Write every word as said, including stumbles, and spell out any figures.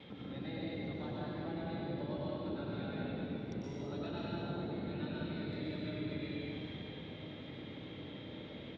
मैंने समाचार के बारे में बहुत बहुत बता दिया है। तो अगर आपको वीडियो जानना चाहिए